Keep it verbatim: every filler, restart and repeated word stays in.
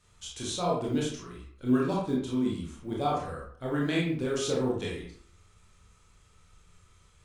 To solve the mystery, and reluctant to leave without her, I remained there several days.